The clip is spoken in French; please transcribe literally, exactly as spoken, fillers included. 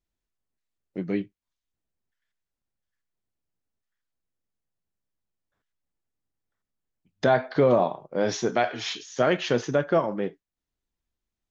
Oui, bah oui. D'accord. Euh, c'est bah, je- c'est vrai que je suis assez d'accord, mais